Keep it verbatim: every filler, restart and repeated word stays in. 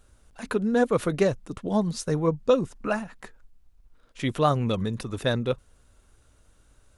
I could never forget that once they were both black." She flung them into the fender.